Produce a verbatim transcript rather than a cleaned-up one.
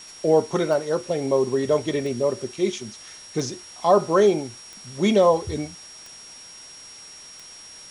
or put it on airplane mode where you don't get any notifications. Because our brain, we know in